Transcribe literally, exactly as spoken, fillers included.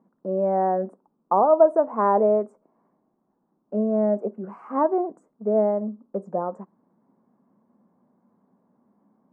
And all of us have had it. And if you haven't, then it's bound to happen.